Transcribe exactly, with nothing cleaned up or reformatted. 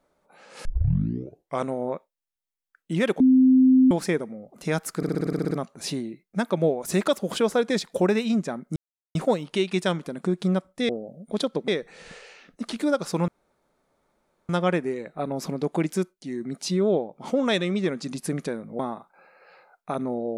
あのいわゆる制度も手厚くなったし、なんかもう生活保障されてるし、これでいいんじゃん、日本イケイケじゃんみたいな空気になって、こうちょっとで結局なんかその流れであのその独立っていう道を、本来の意味での自立みたいなのはあの